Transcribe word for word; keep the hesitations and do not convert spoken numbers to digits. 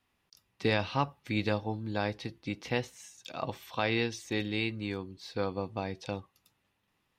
Der Hub wiederum leitet die Tests auf freie Selenium-Server weiter.